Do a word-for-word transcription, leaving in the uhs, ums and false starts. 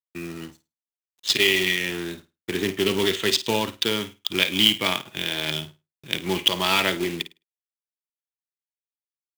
Mhmm, se per esempio dopo che fai sport la l'IPA è è molto amara, quindi